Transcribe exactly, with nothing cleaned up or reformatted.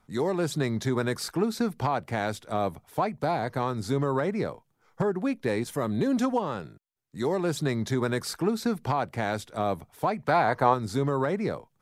You're listening to an exclusive podcast of Fight Back on Zoomer Radio, heard weekdays from noon to one. You're listening to an exclusive podcast of Fight Back on Zoomer Radio,